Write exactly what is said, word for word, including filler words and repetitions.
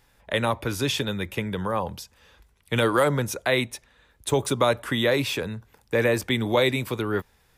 and our position in the kingdom realms. You know, Romans eight talks about creation that has been waiting for the